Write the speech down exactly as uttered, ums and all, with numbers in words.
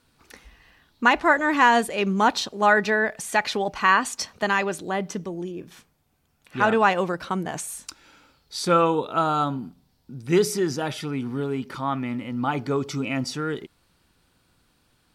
My partner has a much larger sexual past than I was led to believe. How yeah. do I overcome this? So um, this is actually really common, and my go-to answer